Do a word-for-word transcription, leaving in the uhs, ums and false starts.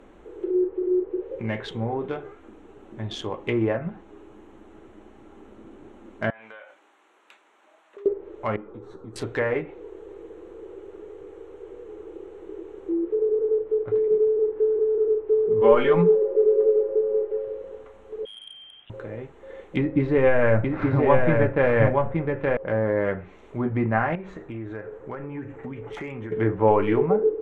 next mode, and so A M, and uh, it's, it's okay. Volume. Okay. Is is a is, is one a, thing that uh, one thing that uh, uh, will be nice is uh, when you we change the volume.